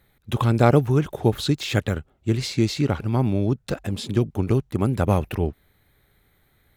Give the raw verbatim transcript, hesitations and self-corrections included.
دکاندارو وٲلۍ خوفہٕ سٕتۍ شٹر ییٚلہ سیٲسی رہنما موٗد تہٕ أمۍ سٕنٛدیو گُنٛڈو تمن دباو تروو۔